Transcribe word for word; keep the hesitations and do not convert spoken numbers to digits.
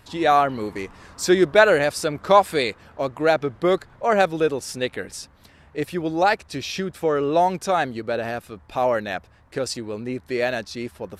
G R movie. So you better have some coffee or grab a book or have a little Snickers. If you would like to shoot for a long time, you better have a power nap, because you will need the energy for the